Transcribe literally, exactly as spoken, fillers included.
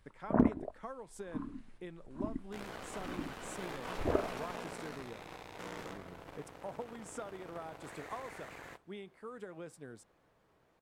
The comedy at the Carlson in lovely, sunny, scenic Rochester, New York. It's always sunny in Rochester. Also, we encourage our listeners